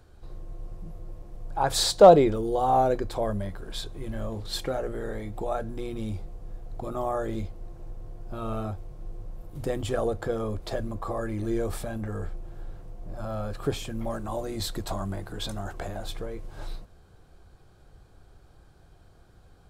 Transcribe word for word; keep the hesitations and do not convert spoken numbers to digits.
I've studied a lot of guitar makers, you know, Stradivari, Guadagnini, Guarneri, uh, D'Angelico, Ted McCarty, Leo Fender, uh, Christian Martin, all these guitar makers in our past, right?